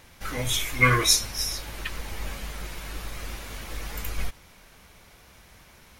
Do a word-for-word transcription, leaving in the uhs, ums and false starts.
Cause fluorescence.